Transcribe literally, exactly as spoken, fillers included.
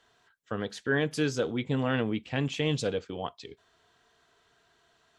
from experiences that we can learn, and we can change that if we want to.